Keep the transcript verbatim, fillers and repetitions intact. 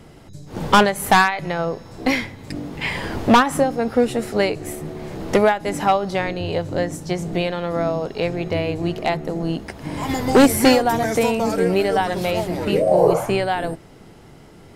On a side note, myself and Crucial Flicks, throughout this whole journey of us just being on the road every day, week after week, we see a lot of things, we meet a lot of amazing people, we see a lot of